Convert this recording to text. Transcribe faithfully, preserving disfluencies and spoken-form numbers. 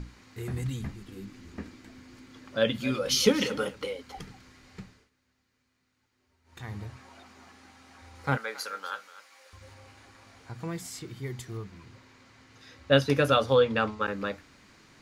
A very irregular. Are you sure about that? Kinda. Kinda maybe so or not. How come I hear two of you? That's because I was holding down my mic.